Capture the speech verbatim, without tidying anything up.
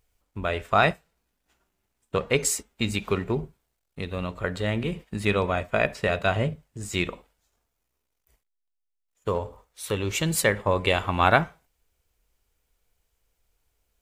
By five, तो x is equal to, ये दोनों कट जाएंगे, ज़ीरो बाई फाइव से आता है ज़ीरो। तो सॉल्यूशन सेट हो गया हमारा